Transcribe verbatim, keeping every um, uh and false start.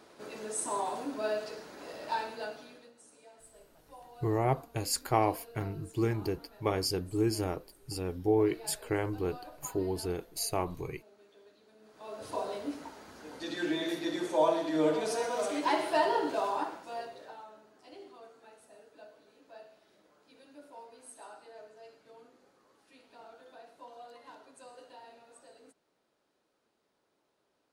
in the song, but I'm lucky you didn't see us like fall. Wrapped a scarf and blinded by the blizzard, the boy scrambled for the subway. All the falling. Did you really, did you fall? Did you hurt yourself? I fell a lot, but um, I didn't hurt myself, luckily. But even before we started, I was like, don't freak out if I fall. It happens all the time. I was telling